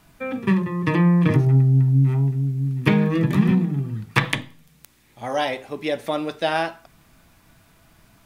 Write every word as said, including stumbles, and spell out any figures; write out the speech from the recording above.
All right, hope you had fun with that.